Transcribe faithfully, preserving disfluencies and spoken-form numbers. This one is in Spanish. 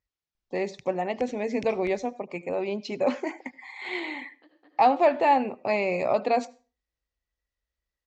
Entonces, pues, la neta sí me siento orgullosa porque quedó bien chido. Aún faltan, eh, otras